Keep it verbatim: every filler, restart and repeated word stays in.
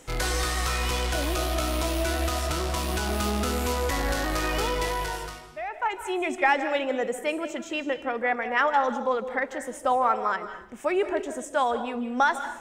Seniors graduating in the Distinguished Achievement Program are now eligible to purchase a stole online. Before you purchase a stole, you must